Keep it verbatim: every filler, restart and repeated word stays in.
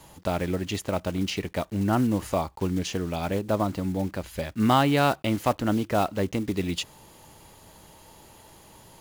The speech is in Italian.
L'ho registrata all'incirca un anno fa col mio cellulare davanti a un buon caffè. Maya è infatti un'amica dai tempi del liceo.